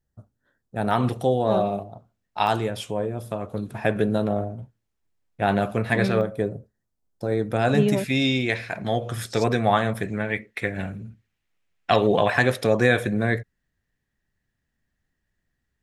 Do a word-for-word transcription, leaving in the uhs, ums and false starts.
يعني عنده اه. قوة عالية شوية، فكنت بحب إن أنا يعني أكون حاجة شبه امم. كده. طيب هل أنت ايوه. في ح- موقف افتراضي معين في دماغك، آه، أو أو حاجة افتراضية في دماغك